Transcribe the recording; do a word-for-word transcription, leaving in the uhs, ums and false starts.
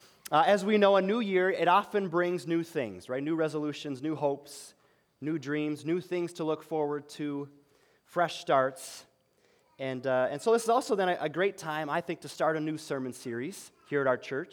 Uh, as we know, a new year, it often brings new things, right? New resolutions, new hopes, new dreams, new things to look forward to, fresh starts. And uh, and so this is also then a, a great time, I think, to start a new sermon series here at our church.